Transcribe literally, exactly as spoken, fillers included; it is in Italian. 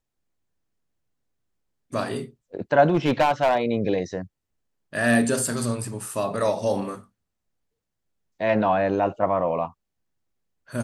Vai. Traduci casa in inglese. Eh, già sta cosa non si può fare, però home. Eh no, è l'altra parola.